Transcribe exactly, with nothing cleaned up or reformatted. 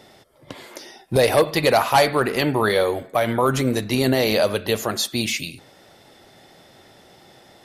They hope to get a hybrid embryo by merging the D N A of a different species.